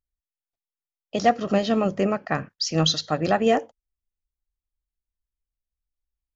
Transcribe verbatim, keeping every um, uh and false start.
Ella bromeja amb el tema que, si no s'espavila aviat...